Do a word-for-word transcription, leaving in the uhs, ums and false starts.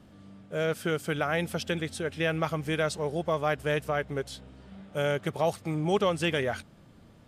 äh, für, für Laien verständlich zu erklären, machen wir das europaweit, weltweit mit äh, gebrauchten Motor- und Segelyachten.